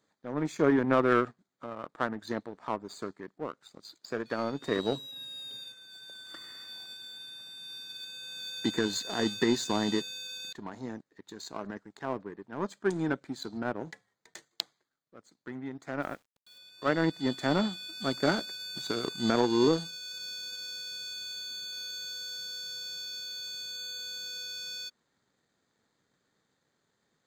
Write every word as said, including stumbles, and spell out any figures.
Now let me show you another uh, prime example of how this circuit works. Let's set it down on the table, because I baselined it to my hand, it just automatically calibrated. Now let's bring in a piece of metal. Let's bring the antenna right underneath the antenna, like that. It's a metal ruler.